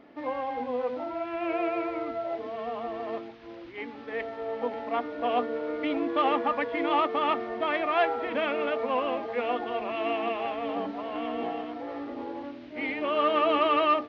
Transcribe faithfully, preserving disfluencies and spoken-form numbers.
Softratta, vinta, avvicinata dai raggi delle proprie adorata. Io